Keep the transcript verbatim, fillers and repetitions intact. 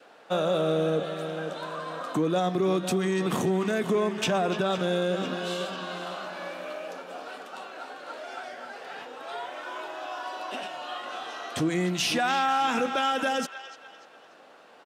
گلم رو تو این خونه گم کردمش، تو این شهر بعد از